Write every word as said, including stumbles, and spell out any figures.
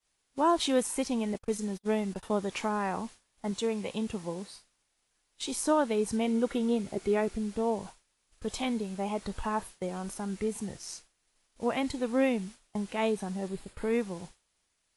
While she was sitting in the prisoner's room before the trial, and during the intervals, she saw these men looking in at the open door, pretending they had to pass there on some business, or enter the room and gaze on her with approval.